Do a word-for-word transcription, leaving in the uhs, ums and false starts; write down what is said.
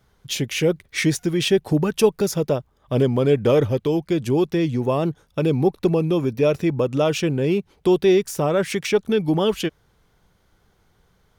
શિક્ષક શિસ્ત વિશે ખૂબ જ ચોક્કસ હતા અને મને ડર હતો કે જો તે યુવાન અને મુક્ત મનનો વિદ્યાર્થી બદલાશે નહીં તો તે એક સારા શિક્ષકને ગુમાવશે.